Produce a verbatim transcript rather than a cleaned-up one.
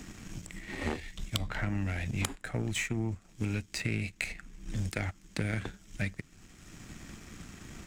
your camera, and your cold shoe will take adapter like